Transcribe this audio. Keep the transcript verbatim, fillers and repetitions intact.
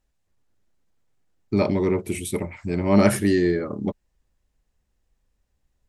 لا ما جربتش بصراحة، يعني هو أنا آخري